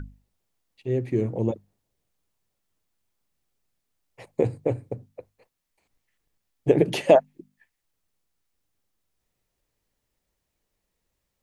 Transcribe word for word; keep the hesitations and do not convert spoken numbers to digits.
Şey yapıyor olay. Demek ki